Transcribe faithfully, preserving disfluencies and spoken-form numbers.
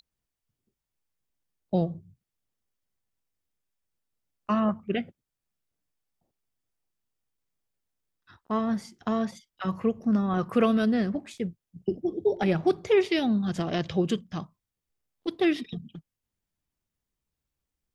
어. 아, 그래? 아, 시- 아, 시- 아, 그렇구나. 그러면은 혹시, 호, 호, 아, 야, 호텔 수영 하자. 야, 더 좋다. 호텔 수영.